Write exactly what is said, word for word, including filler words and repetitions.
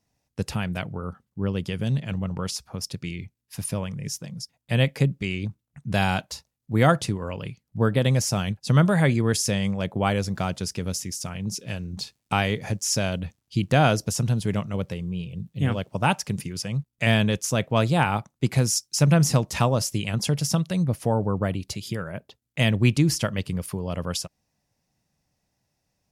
the time that we're really given and when we're supposed to be fulfilling these things. And it could be that we are too early. We're getting a sign. So remember how you were saying, like, why doesn't God just give us these signs? And I had said he does, but sometimes we don't know what they mean. And yeah. you're like, well, that's confusing. And it's like, well, yeah, because sometimes he'll tell us the answer to something before we're ready to hear it. And we do start making a fool out of ourselves.